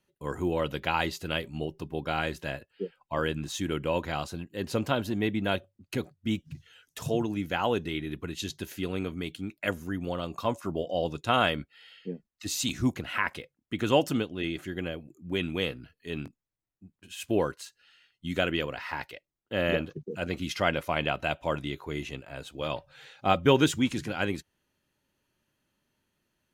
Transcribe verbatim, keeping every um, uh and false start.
or who are the guys tonight, multiple guys that yeah. are in the pseudo doghouse. And, and sometimes it maybe not be totally validated, but it's just the feeling of making everyone uncomfortable all the time yeah. to see who can hack it. Because ultimately, if you're going to win-win in sports, you got to be able to hack it. And yeah. I think he's trying to find out that part of the equation as well. Uh, Bill, this week is going to, I think,